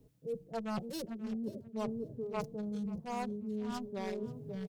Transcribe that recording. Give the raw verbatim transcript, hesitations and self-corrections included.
It's about twenty minutes walk to Western Park Drive.